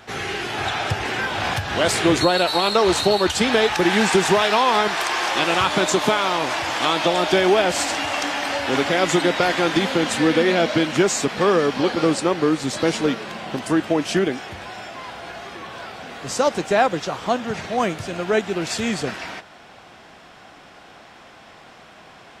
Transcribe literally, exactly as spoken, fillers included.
West goes right at Rondo, his former teammate, but he used his right arm, and an offensive foul on Delonte West. Well, the Cavs will get back on defense where they have been just superb. Look at those numbers, especially from three-point shooting. The Celtics averaged one hundred points in the regular season.